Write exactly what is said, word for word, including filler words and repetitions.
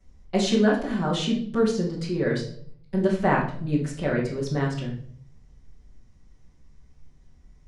As she left the house she burst into tears, and the fact Mewks carried to his master.